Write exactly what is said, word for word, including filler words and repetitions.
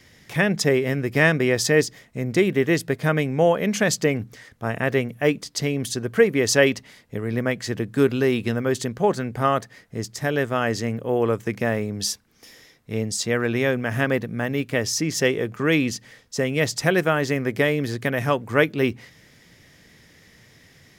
Kante in the Gambia says indeed it is becoming more interesting. By adding eight teams to the previous eight, it really makes it a good league, and the most important part is televising all of the games. In Sierra Leone, Mohamed Manika Cisse agrees, saying yes, televising the games is going to help greatly.